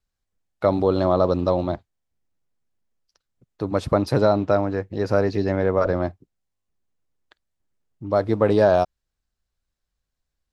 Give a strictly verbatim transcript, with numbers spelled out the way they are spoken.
कम बोलने वाला बंदा हूँ मैं। तू बचपन से जानता है मुझे, ये सारी चीज़ें मेरे बारे में। बाकी बढ़िया है।